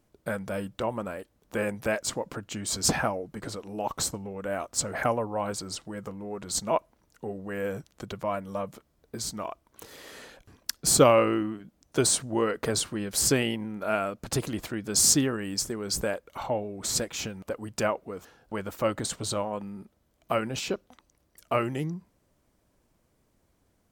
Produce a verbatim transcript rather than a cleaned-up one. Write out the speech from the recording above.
and they dominate, then that's what produces hell, because it locks the Lord out. So hell arises where the Lord is not, or where the divine love is not. So this work, as we have seen, uh, particularly through this series, there was that whole section that we dealt with where the focus was on ownership, owning